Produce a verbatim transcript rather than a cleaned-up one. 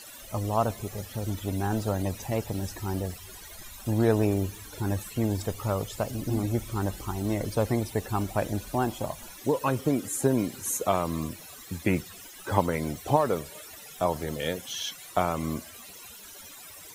a lot of people have chosen to do Manzoor, and they've taken this kind of really kind of fused approach that you know, you've kind of pioneered. So I think it's become quite influential. Well, I think since um, becoming part of L V M H, um,